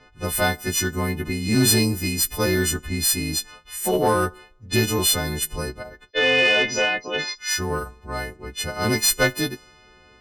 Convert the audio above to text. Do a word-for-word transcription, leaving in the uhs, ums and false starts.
the fact that you're going to be using these players or P Cs for digital signage playback. Exactly. Sure, right, which uh, unexpected